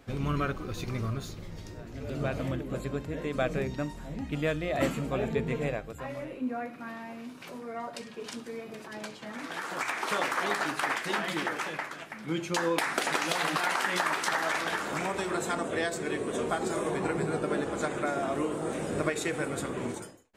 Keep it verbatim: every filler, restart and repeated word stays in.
मनबाट सिक्ने गर्नुस्। जुन बाटो मैले खोजेको थिएँ त्यही बाटो एकदम क्लियरली आइएचएम कलेजले देखाइरहेको छ। म त एउटा सानो प्रयास गरेको छु, पाँच सालको भित्रभित्र तपाईँले पचासवटा अरू तपाईँ सेफ हेर्न सक्नुहुन्छ।